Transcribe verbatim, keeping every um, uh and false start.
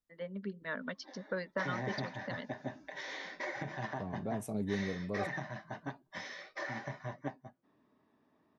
Nedenini bilmiyorum açıkçası. O yüzden onu seçmek istemedim. Tamam, ben sana güveniyorum Barış.